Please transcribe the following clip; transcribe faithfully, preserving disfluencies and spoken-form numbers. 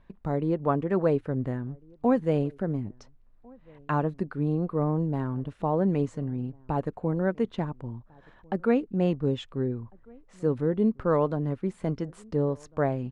party had wandered away from them, or they from it. Out of the green-grown mound of fallen masonry by the corner of the chapel, a great maybush grew, silvered and pearled on every scented still spray,